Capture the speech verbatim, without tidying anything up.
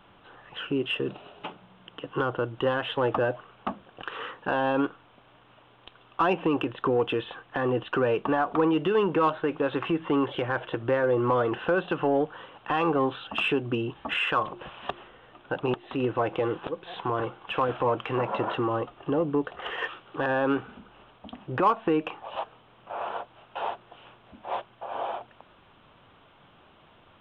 Actually, it should get not a dash like that. Um, I think it's gorgeous and it's great. Now, when you're doing Gothic, there's a few things you have to bear in mind. First of all, angles should be sharp. Let me see if I can... Whoops, my tripod connected to my notebook. Um, Gothic